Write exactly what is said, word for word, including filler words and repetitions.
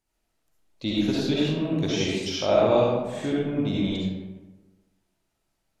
Die christlichen Geschichtsschreiber führten die